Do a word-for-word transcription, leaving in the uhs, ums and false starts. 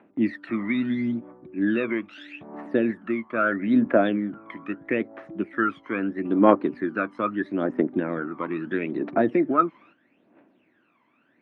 is to really leverage sales data real time to detect the first trends in the market. So that's obvious, and I think now everybody's doing it. I think one